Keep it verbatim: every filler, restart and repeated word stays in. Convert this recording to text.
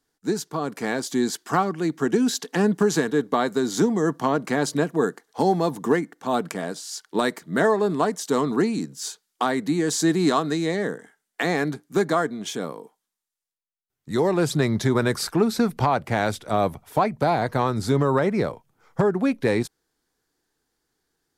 This podcast is proudly produced and presented by the Zoomer Podcast Network, home of great podcasts like Marilyn Lightstone Reads, Idea City on the Air, and The Garden Show. You're listening to an exclusive podcast of Fight Back on Zoomer Radio, heard weekdays